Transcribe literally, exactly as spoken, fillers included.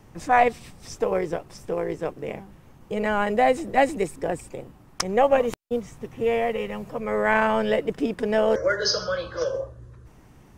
five stories up, stories up there. You know, and that's, that's disgusting. And nobody seems to care. They don't come around, let the people know. Where does the money go?